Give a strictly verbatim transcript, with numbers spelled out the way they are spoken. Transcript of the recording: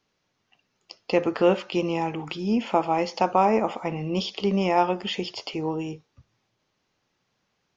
Der Begriff Genealogie verweist dabei auf eine nichtlineare Geschichtstheorie.